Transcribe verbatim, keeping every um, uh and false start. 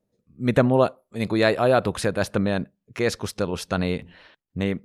mitä mulla niin kuin jäi ajatuksia tästä meidän keskustelusta, niin, niin